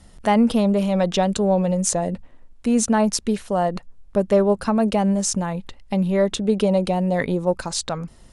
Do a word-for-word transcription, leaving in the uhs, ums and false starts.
Then came to him a gentlewoman and said, These knights be fled, but they will come again this night, and here to begin again their evil custom.